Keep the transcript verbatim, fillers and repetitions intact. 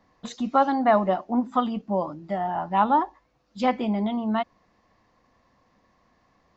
Els qui poden veure un Felipó de gala ja tenen en imatge